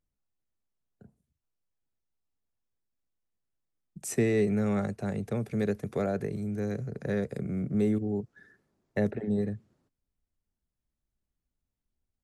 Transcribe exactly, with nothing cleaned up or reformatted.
Sei, não, ah, tá. Então a primeira temporada ainda é é meio é a primeira.